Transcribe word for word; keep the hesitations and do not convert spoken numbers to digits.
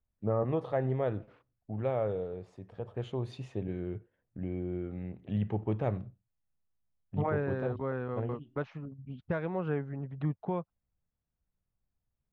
Mais un autre animal où là, euh, c'est très très chaud aussi, c'est le, le, l'hippopotame. Ouais, L'hippopotame, ouais, c'est ouais, une ouais. dinguerie. Bah, je suis- carrément, j'avais vu une vidéo de quoi?